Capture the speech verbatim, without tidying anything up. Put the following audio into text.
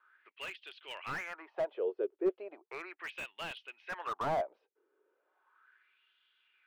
The place to score high-end essentials at fifty to eighty percent less than similar brands.